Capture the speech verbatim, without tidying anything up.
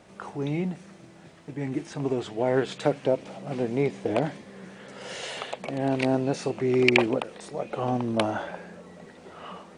clean. Maybe I can get some of those wires tucked up underneath there. And then this will be what it's like on the